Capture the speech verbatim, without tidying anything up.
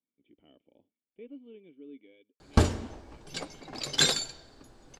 Too powerful. Faithless Looting is really good.